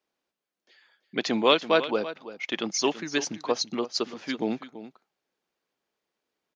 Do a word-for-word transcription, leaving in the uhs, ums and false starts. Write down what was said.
Mit dem World Wide Web steht uns so viel Wissen kostenlos zur Verfügung.